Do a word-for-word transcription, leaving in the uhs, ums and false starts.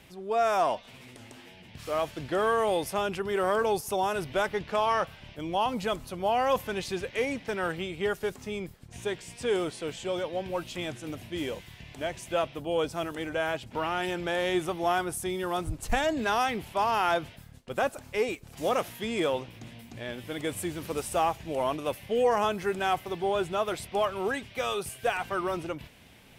as well. Start off the girls, one hundred meter hurdles. Solana's Becca Carr in long jump tomorrow finishes eighth in her heat here, fifteen six two, so she'll get one more chance in the field. Next up, the boys' one hundred meter dash. Brian Mays of Lima Senior runs in ten nine five, but that's eighth. What a field. And it's been a good season for the sophomore. On to the four hundred now for the boys. Another Spartan, Rico Stafford runs it in